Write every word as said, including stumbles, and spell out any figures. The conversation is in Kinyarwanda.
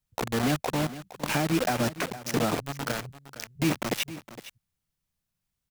kumenya ko hari abatutsi bavuga bifashe